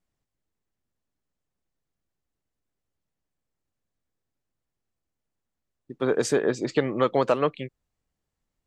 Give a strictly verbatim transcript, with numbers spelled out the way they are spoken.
Y pues ese, es, es que no, como tal, no, King